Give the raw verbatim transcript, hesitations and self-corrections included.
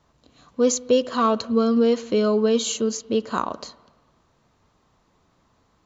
We speak out when we feel we should speak out.